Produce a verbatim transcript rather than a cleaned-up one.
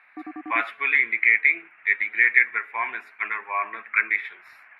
possibly indicating a degraded performance under warmer conditions.